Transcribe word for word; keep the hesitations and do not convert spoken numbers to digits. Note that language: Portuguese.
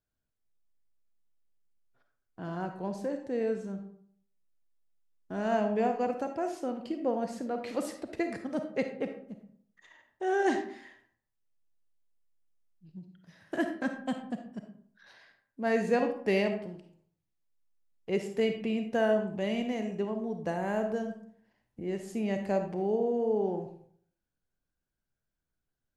Ah, com certeza. Ah, o meu agora tá passando. Que bom, é sinal que você tá pegando ele. Mas é o tempo. Esse tempinho também, né? Ele deu uma mudada. E assim, acabou.